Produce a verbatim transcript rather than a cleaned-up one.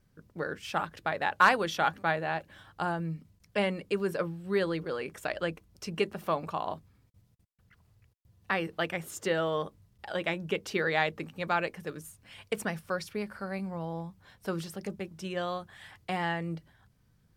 were shocked by that. I was shocked by that. Um, and it was a really, really exciting, like, to get the phone call. I, like, I still, like, I get teary-eyed thinking about it because it was, it's my first reoccurring role. So it was just, like, a big deal. And